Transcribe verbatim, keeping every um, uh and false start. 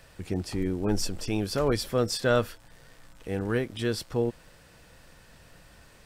looking to win some teams. Always fun stuff. And Rick just pulled